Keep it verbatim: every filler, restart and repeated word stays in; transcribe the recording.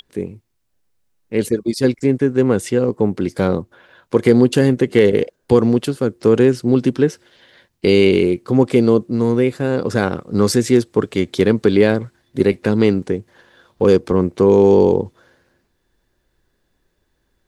Sí. El servicio al cliente es demasiado complicado, porque hay mucha gente que por muchos factores múltiples, eh, como que no, no deja, o sea, no sé si es porque quieren pelear directamente o de pronto